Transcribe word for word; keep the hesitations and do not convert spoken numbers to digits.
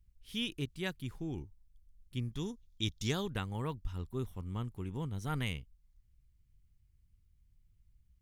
সি এতিয়া কিশোৰ কিন্তু এতিয়াও ডাঙৰক ভালকৈ সন্মান কৰিব নাজানে।